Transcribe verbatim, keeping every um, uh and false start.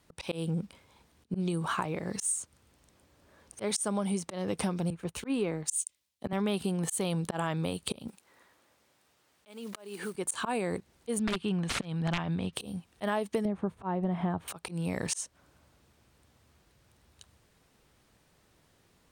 paying new hires. There's someone who's been at the company for three years and they're making the same that I'm making. Anybody who gets hired is making the same that I'm making. And I've been there for five and a half fucking years.